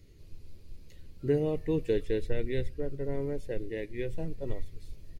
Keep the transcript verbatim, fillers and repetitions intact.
There are two churches, Agios Panteleimonas and Agios Athanasis.